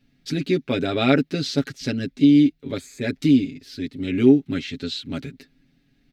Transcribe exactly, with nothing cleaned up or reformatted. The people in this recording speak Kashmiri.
اصلٕکہِ پٲداوار تہٕ سخت صنعتی وصعتی سۭتۍ مِلیو معیشتس مدد۔